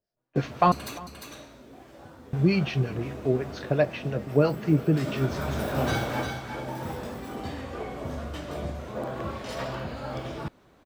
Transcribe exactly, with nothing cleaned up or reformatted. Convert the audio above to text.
Defined regionally for its collection of wealthy villages and towns.